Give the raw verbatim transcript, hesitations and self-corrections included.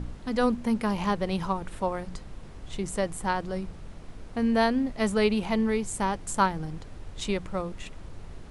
I don't think I have any heart for it, she said sadly. And then, as Lady Henry sat silent, she approached.